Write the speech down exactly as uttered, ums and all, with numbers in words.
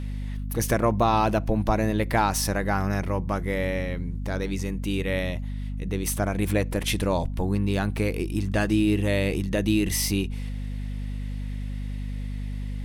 Questa è roba da pompare nelle casse, raga, non è roba che te la devi sentire e devi stare a rifletterci troppo. Quindi anche il da dire, il da dirsi